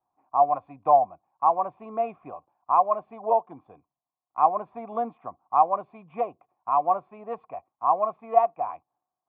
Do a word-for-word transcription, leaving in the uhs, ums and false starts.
I want to see Dolman. I want to see Mayfield. I want to see Wilkinson. I want to see Lindstrom. I want to see Jake. I want to see this guy. I want to see that guy.